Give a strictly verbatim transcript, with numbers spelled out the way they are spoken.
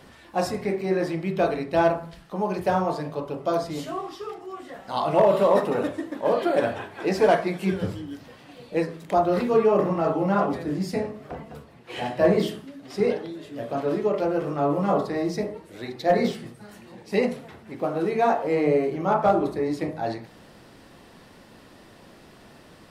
Así que, que les invito a gritar. ¿Cómo gritábamos en Cotopaxi? Show, show, bulla. No, no, otro, otro era. Otro era. Eso era aquí en Quito. Es, cuando digo yo runaguna, ustedes dicen cantarishu. ¿Sí? Y cuando digo otra vez runaguna, ustedes dicen richarishu. ¿Sí? Y cuando diga eh, imapag, ustedes dicen ayik.